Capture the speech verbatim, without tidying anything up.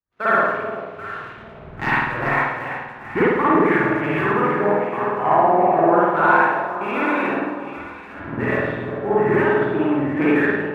thirty. After that, your function meter reports on all four sides. This will just indicate